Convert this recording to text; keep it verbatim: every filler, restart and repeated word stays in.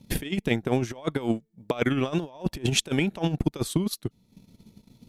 feita, então joga o barulho lá no alto e a gente também toma um puta susto.